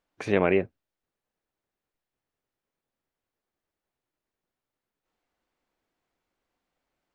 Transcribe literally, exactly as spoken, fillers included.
¿Qué se llamaría?